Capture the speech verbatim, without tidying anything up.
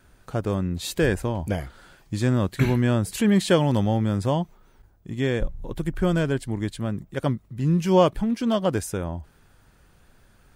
하던 시대에서 네. 이제는 어떻게 보면 스트리밍 시장으로 넘어오면서 이게 어떻게 표현해야 될지 모르겠지만 약간 민주화, 평준화가 됐어요.